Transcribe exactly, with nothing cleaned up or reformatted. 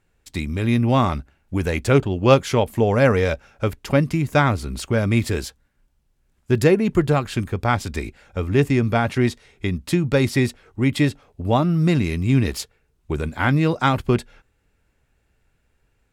sixty million yuan, with a total workshop floor area of twenty thousand square meters. The daily production capacity of lithium batteries in two bases reaches one million units, with an annual output